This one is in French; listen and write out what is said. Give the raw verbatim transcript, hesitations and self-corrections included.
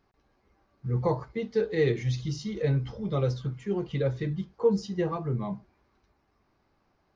Le cockpit est, jusqu'ici, un trou dans la structure qui l'affaiblit considérablement.